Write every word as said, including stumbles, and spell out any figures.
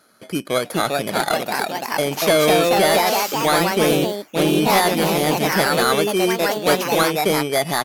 people are talking about. And so that's one thing, when you have your hands in technology, that's one thing that happens.